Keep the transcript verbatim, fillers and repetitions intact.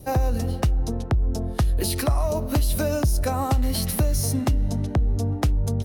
ehrlich, ich glaub, ich will's gar nicht wissen.